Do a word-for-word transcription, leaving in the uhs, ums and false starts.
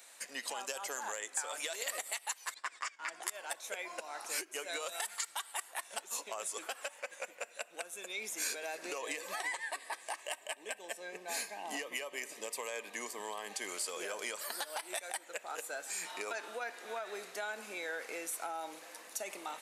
And you coined that term, that? right? So, I yeah. did. I did. I trademarked it. You're so, good. Uh, awesome. Wasn't easy, but I did. No, yeah. legal zoom dot com. Yep, yep. That's what I had to do with mine too. So, yep. yep, yep. Well, you go through the process. Yep. But what what we've done here is um, taken my